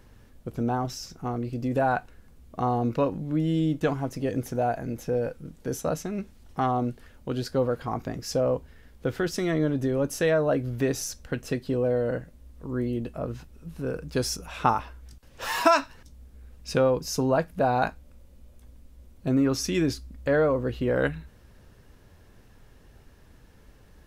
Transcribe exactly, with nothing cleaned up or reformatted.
with the mouse. Um, you could do that, um, but we don't have to get into that into this lesson. Um, we'll just go over comping. So the first thing I'm going to do, let's say I like this particular read of the just ha. Ha! So select that, and then you'll see this arrow over here.